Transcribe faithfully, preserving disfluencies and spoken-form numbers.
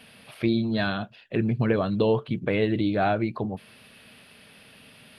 Rafinha, el mismo Lewandowski, Pedri, Gavi, como